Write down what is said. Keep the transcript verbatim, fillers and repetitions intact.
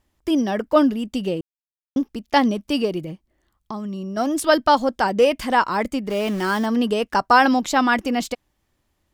ವ್ಯಕ್ತಿ ನಡ್ಕೊಂಡ್ ರೀತಿಗೆ ನಂಗ್ ಪಿತ್ತ ನೆತ್ತಿಗೇರಿದೆ. ಅವ್ನ್ ಇನ್ನೊಂದ್ ಸ್ವಲ್ಪ ಹೊತ್ತು ಅದೇ ಥರ ಆಡ್ತಿದ್ರೆ ನಾನವ್ನಿಗೆ ಕಪಾಳಮೋಕ್ಷ ಮಾಡ್ತೀನಷ್ಟೇ.